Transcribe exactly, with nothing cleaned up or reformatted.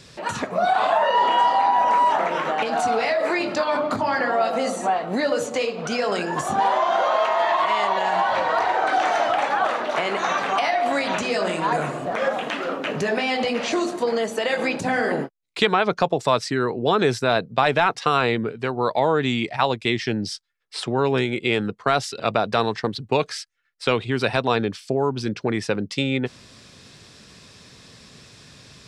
into every dark corner of his real estate dealings. And, uh, and every dealing demanding truthfulness at every turn. Kim, I have a couple thoughts here. One is that by that time, there were already allegations swirling in the press about Donald Trump's books. So here's a headline in Forbes in twenty seventeen.